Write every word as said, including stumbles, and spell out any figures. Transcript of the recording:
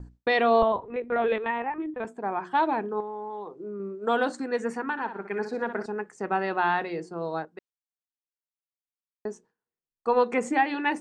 Pero mi problema era mientras trabajaba, no, mm, no los fines de semana, porque no soy una persona que se va de bares o a de como que sí hay una